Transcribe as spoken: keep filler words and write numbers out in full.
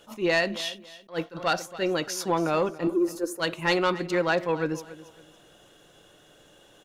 off the edge, like the bus thing like swung out, and he's just like hanging on for dear life over this